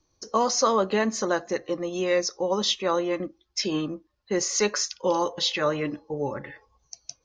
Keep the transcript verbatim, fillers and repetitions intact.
He was also again selected in the year's All-Australian team, his sixth All-Australian award.